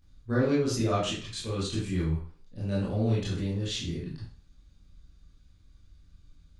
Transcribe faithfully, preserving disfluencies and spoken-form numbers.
Rarely was the object exposed to view, and then only to the initiated.